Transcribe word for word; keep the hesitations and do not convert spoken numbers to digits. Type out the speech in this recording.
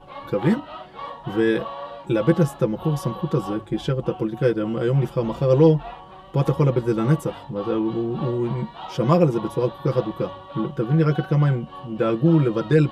קווים, ולאבד את המקור הסמכות הזה, כי שרת הפוליטיקאית, היום נבחר, מחר לא, פה אתה יכול לאבד את זה לנצח, והוא שמר על זה בצורה כל כך אדוקה. תביני רק עד כמה הם דאגו לבדל